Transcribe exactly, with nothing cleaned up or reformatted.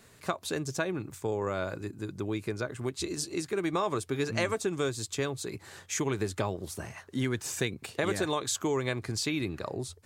Cup's entertainment for uh, the, the, the weekend's action, which is, is going to be marvellous because mm. Everton versus Chelsea, surely there's goals there. You would think. Everton yeah. likes scoring and conceding goals.